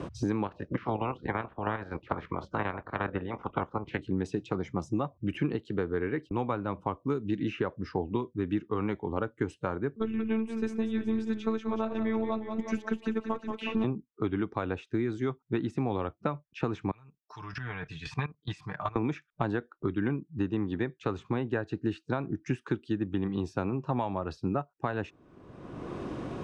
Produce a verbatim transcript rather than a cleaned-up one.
Sizin bahsetmiş olduğunuz Event Horizon çalışmasında, yani kara deliğin fotoğrafların çekilmesi çalışmasında bütün ekibe vererek Nobel'den farklı bir iş yapmış oldu ve bir örnek olarak gösterdi. Ödülün sitesine girdiğimizde çalışmadan emeği olan üç yüz kırk yedi farklı kişinin ödülü paylaştığı yazıyor ve isim olarak da çalışmanın kurucu yöneticisinin ismi anılmış. Ancak ödülün dediğim gibi çalışmayı gerçekleştiren üç yüz kırk yedi bilim insanının tamamı arasında paylaştığı